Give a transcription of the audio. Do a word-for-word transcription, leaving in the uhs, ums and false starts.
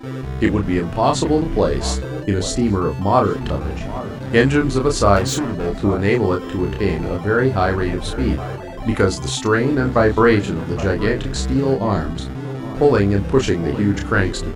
It would be impossible to place in a steamer of moderate tonnage engines of a size suitable to enable it to attain a very high rate of speed, because the strain and vibration of the gigantic steel arms pulling and pushing the huge cranks to